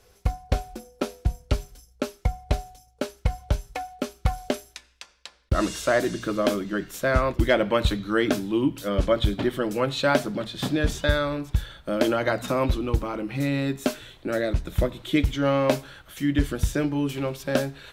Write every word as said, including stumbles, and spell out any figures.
I'm excited because of all the great sounds. We got a bunch of great loops, a bunch of different one-shots, a bunch of snare sounds. Uh, you know, I got toms with no bottom heads. You know, I got the funky kick drum, a few different cymbals, you know what I'm saying?